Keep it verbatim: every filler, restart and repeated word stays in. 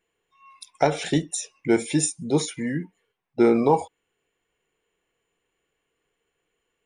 Alfric, le fils d'Oswiu de Northumbrie.